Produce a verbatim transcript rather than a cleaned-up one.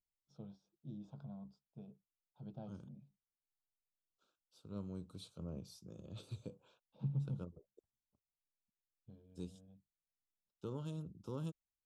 そうです。いい魚を釣って食べたいではい。すね。それはもう行くしかないですね。魚、へぜひ。え。どの辺、どの辺